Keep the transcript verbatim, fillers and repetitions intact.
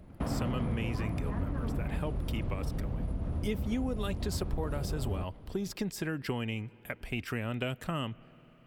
some amazing guild members that help keep us going. If you would like to support us as well, please consider joining at patreon dot com